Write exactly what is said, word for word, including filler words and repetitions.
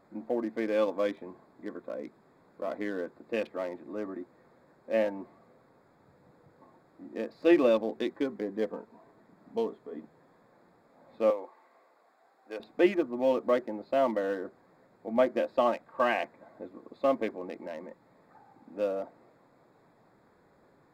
and forty feet of elevation, give or take, right here at the test range at Liberty. And at sea level, it could be a different bullet speed. So the speed of the bullet breaking the sound barrier will make that sonic crack, as some people nickname it. The